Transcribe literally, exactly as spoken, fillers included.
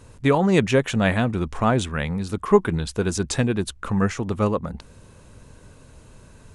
The only objection I have to the prize ring is the crookedness that has attended its commercial development.